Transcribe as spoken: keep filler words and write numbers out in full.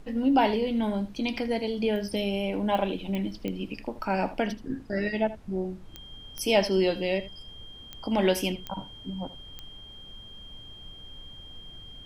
Es muy válido y no tiene que ser el dios de una religión en específico. Cada persona puede ver a su, sí, a su dios de como lo sienta mejor.